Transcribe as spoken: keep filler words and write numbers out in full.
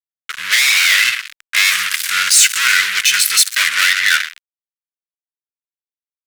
mean of the screw, which is this point right here.